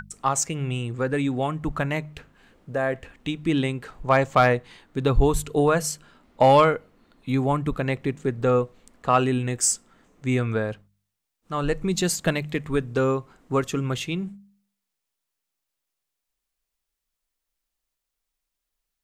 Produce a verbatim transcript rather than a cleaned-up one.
asking me whether you want to connect that T P-Link Wi-Fi with the host O S or you want to connect it with the Kali Linux VMware. Now let me just connect it with the virtual machine.